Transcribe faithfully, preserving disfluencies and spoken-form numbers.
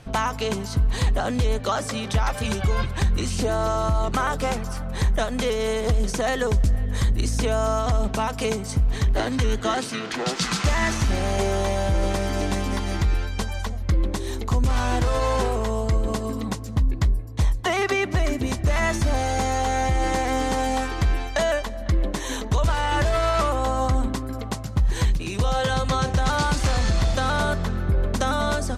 Package, done they cause see traffic. This your market, done they sell. This your package, done they cause see traffic. That's it. Come on, oh. Baby, baby, that's it. Eh. Come on, oh. You all on my dancer, dancer, dancer.